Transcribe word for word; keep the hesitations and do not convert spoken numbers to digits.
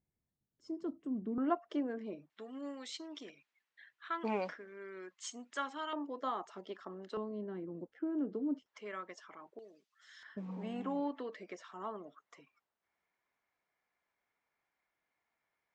진짜 좀 놀랍기는 해. 너무 신기해. 한 네. 그 진짜 사람보다 자기 감정이나 이런 거 표현을 너무 디테일하게 잘하고 음. 위로도 되게 잘하는 것 같아.